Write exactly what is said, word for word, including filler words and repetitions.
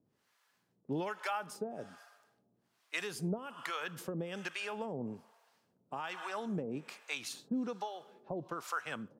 The Lord God said, "It is not good for man to be alone. I will make a suitable helper for him."